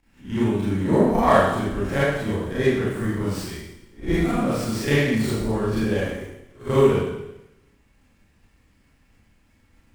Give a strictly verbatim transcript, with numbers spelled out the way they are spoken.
You will do your part to protect your favorite frequency. Become a sustaining supporter today. Go to